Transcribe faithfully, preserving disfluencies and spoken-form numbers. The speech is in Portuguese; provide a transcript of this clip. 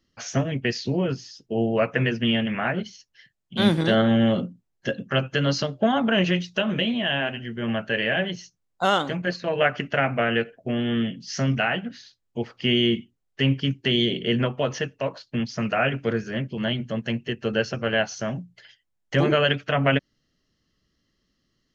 ação em pessoas ou até mesmo em animais. Uhum. Então, para ter noção quão abrangente também é a área de biomateriais, tem um Ah, pessoal lá que trabalha com sandálios, porque tem que ter, ele não pode ser tóxico como sandália, por exemplo, né? Então tem que ter toda essa avaliação. Tem uma pu- galera que trabalha